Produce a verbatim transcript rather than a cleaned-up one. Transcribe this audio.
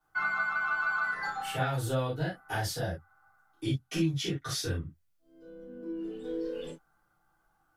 Shahzoda Asad ikkinchi qism.